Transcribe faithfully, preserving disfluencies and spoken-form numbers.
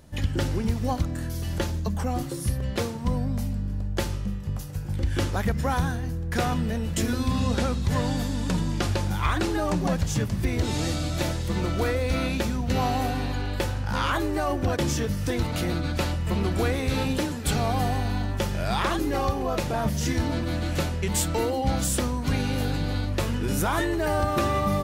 When you walk across the room like a bride coming to her groom, I know what you're feeling from the way you walk. I know what you're thinking from the way you talk. I know about you, it's all so real, 'cause I know